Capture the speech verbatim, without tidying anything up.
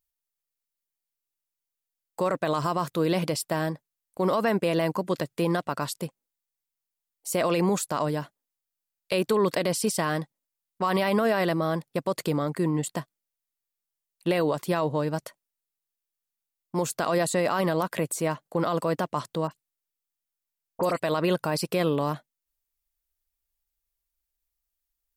Korpela havahtui lehdestään, kun ovenpieleen koputettiin napakasti. Se oli Mustaoja. Ei tullut edes sisään, vaan jäi nojailemaan ja potkimaan kynnystä. Leuat jauhoivat. Mustaoja söi aina lakritsia, kun alkoi tapahtua. Korpela vilkaisi kelloa.